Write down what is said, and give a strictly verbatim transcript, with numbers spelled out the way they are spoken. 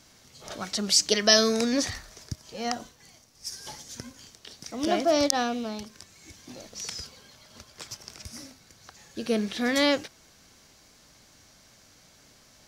Want some skill bones? Yeah. I'm okay. gonna put it on like this. You can turn it.